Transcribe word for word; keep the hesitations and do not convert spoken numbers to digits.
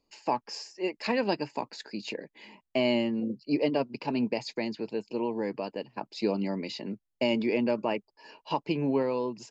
fox, eh, kind of like a fox creature, and you end up becoming best friends with this little robot that helps you on your mission. And you end up like hopping worlds,